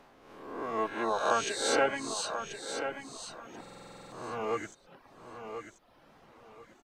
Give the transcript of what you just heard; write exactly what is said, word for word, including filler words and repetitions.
Project settings. Project settings.